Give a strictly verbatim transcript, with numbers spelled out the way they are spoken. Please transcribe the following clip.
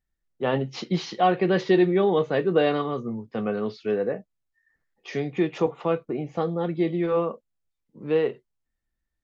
Yani ç- iş arkadaşlarım iyi olmasaydı dayanamazdım muhtemelen o sürelere. Çünkü çok farklı insanlar geliyor ve